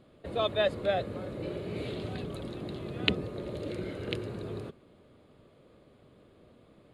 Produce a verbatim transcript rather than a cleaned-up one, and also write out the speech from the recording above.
It's our best bet.